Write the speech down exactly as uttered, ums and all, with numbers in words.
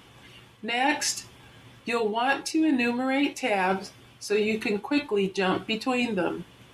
Next, you'll want to enumerate tabs so you can quickly jump between them.